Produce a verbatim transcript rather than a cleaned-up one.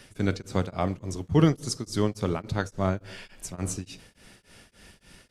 findet jetzt heute Abend unsere Podiumsdiskussion zur Landtagswahl zwanzig